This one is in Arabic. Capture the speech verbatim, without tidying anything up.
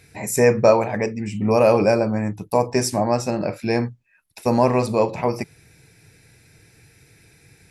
حساب بقى والحاجات دي مش بالورقة والقلم، يعني انت بتقعد تسمع مثلا افلام، تتمرس بقى وتحاول